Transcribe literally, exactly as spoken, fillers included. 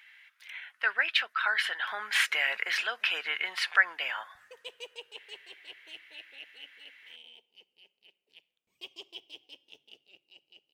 The Rachel Carson homestead is located in Springdale.